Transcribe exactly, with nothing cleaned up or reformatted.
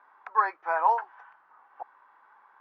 brake pedal.